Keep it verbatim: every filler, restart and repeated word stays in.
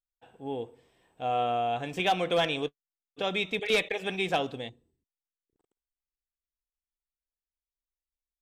वो आ, हंसिका मोटवानी, वो तो अभी इतनी बड़ी एक्ट्रेस बन गई साउथ में।